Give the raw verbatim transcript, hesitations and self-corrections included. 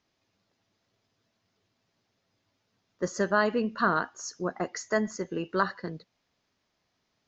The surviving parts were extensively blackened.